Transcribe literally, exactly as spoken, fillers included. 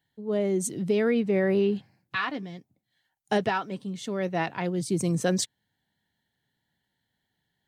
was very, very adamant about making sure that I was using sunscreen.